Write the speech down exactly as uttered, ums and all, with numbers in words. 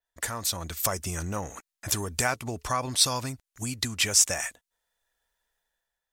counts on to fight the unknown. And through adaptable problem solving, we do just that.